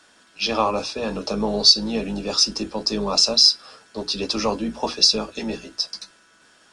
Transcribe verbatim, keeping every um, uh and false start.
Gérard Lafay a notamment enseigné à l'université Panthéon-Assas, dont il est aujourd'hui professeur émérite.